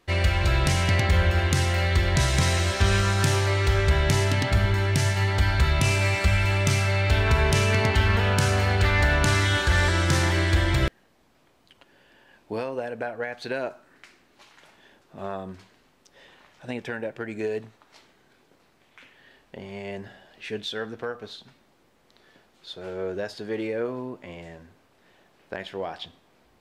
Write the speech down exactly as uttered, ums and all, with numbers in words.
Well, that about wraps it up. Um, I think it turned out pretty good, and should serve the purpose. So that's the video, and thanks for watching.